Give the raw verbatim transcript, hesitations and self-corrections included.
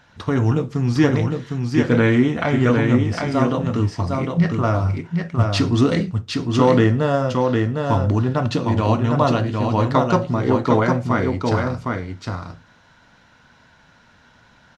thuê huấn luyện viên riêng huấn luyện viên riêng thì cái đấy anh nhớ đấy anh dao động từ khoảng dao động nhất là ít nhất là một triệu rưỡi một triệu cho đến cho đến khoảng bốn đến năm triệu gì đó nếu mà là những gói cao cấp mà yêu cầu em phải yêu cầu em phải trả